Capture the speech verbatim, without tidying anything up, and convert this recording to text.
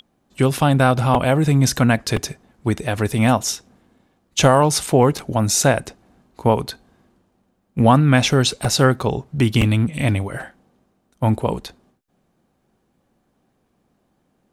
You'll find out how everything is connected with everything else. Charles Fort once said, quote, "One measures a circle beginning anywhere," unquote.